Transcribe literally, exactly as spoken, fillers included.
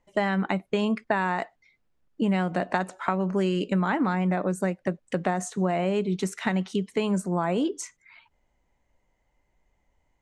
them. I think that, you know, that that's probably, in my mind, that was like the, the best way to just kind of keep things light.